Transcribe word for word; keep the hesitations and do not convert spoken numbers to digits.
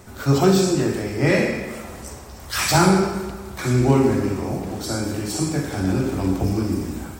그 헌신 예배의 가장 단골 메뉴로 목사님들이 선택하는 그런 본문입니다.